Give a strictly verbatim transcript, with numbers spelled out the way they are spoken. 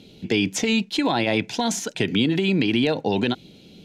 B T Q I A plus community media organisation.